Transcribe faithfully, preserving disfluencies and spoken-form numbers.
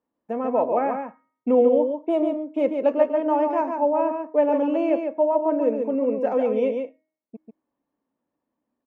จะมาบอกว่าหนูพิมพ์ผิดเล็กๆน้อยๆค่ะเพราะว่าเวลามันรีบเพราะว่าคนอื่นคนอื่นจะเอาอย่างนี้